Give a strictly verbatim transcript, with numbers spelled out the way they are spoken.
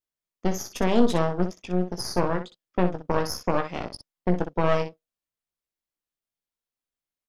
The stranger withdrew the sword from the boy's forehead, and the boy